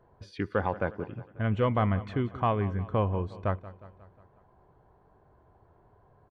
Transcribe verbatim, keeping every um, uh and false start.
Sue for Health Equity. And I'm joined by my two colleagues and co-hosts, Doctor